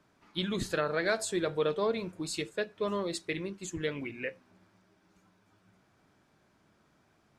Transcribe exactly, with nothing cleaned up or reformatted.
Illustra al ragazzo i laboratori in cui si effettuano esperimenti sulle anguille.